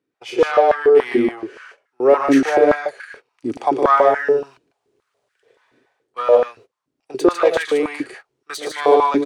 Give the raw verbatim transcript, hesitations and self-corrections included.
shower? Do you run on track? Do you pump iron? Well, until next week, Mister Malik.